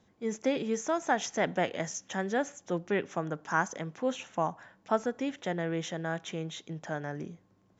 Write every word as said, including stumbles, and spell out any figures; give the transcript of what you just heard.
Instead he saw such setback as chances to break from the past and push for positive generational change internally